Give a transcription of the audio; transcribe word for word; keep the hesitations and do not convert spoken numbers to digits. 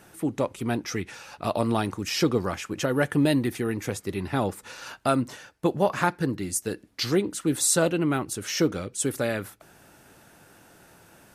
full documentary uh, online called Sugar Rush, which I recommend if you're interested in health. Um, but what happened is that drinks with certain amounts of sugar, so if they have